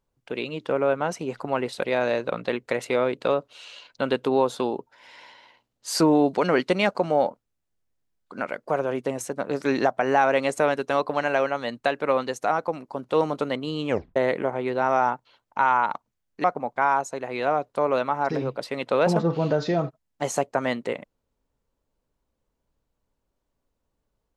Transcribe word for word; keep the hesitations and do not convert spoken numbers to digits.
Turín y todo lo demás, y es como la historia de donde él creció y todo, donde tuvo su, su, bueno, él tenía como, no recuerdo ahorita en este, no, es la palabra, en este momento tengo como una laguna mental, pero donde estaba con, con todo un montón de niños, eh, los ayudaba a, iba como casa y les ayudaba todo lo demás a darles Sí, educación y todo como eso. su fundación. Exactamente.